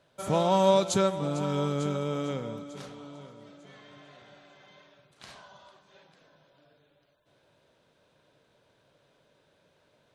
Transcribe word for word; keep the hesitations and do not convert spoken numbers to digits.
Fatıma